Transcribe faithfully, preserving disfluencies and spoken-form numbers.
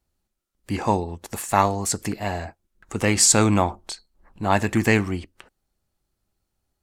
Behold the fowls of the air, for they sow not, neither do they reap,